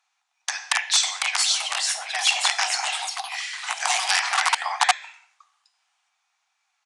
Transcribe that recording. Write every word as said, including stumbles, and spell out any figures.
The dead soldiers were the religion. The library on it.